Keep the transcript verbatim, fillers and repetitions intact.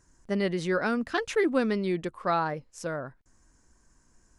Then it is your own countrywomen you decry, sir.